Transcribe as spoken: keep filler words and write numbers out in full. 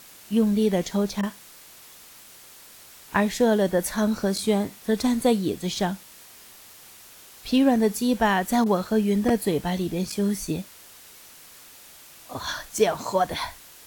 用力地抽插，而射了的苍和轩则站在椅子上，疲软的鸡巴在我和云的嘴巴里边休息。哦，贱货的，